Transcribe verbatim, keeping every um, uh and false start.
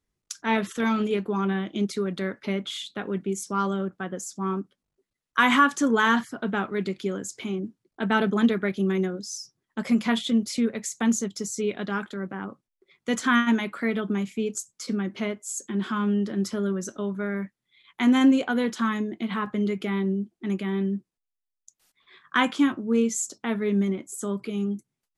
I have thrown the iguana into a dirt pitch that would be swallowed by the swamp. I have to laugh about ridiculous pain, about a blender breaking my nose, a concussion too expensive to see a doctor about. The time I cradled my feet to my pits and hummed until it was over. And then the other time it happened again and again. I can't waste every minute sulking,